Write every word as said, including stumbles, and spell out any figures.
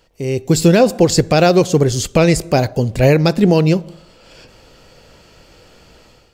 Eh, cuestionados por separado sobre sus planes para contraer matrimonio,